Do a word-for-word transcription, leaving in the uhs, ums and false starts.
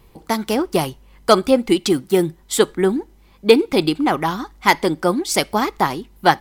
Tăng kéo dài, cộng thêm thủy triều dân, sụp lún. Đến thời điểm nào đó, hạ tầng cống sẽ quá tải và